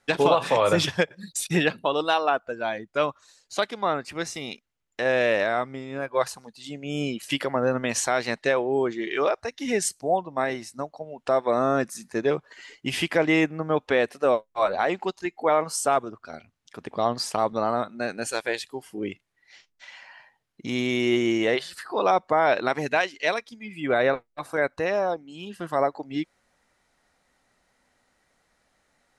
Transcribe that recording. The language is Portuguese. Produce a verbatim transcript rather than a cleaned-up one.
Já Pula fa- Você fora. já, você já falou na lata já. Então, só que, mano, tipo assim, é, a menina gosta muito de mim, fica mandando mensagem até hoje. Eu até que respondo, mas não como tava antes, entendeu? E fica ali no meu pé toda hora. Aí eu encontrei com ela no sábado, cara. Encontrei com ela no sábado, lá na- na- nessa festa que eu fui. E aí a gente ficou lá, pá. Na verdade, ela que me viu. Aí ela foi até a mim, foi falar comigo.